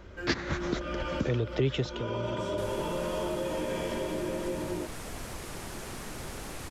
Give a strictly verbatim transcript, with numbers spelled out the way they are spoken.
электрический ламборгини.